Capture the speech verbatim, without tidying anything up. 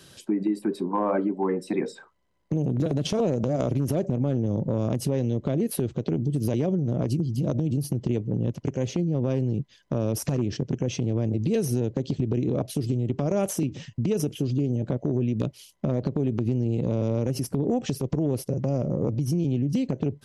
что и действовать в его интересах? Ну, для начала, да, организовать нормальную э, антивоенную коалицию, в которой будет заявлено один, еди, одно единственное требование. Это прекращение войны, э, скорейшее прекращение войны, без каких-либо обсуждений репараций, без обсуждения какого-либо, э, какой-либо вины э, российского общества, просто да, объединение людей, которые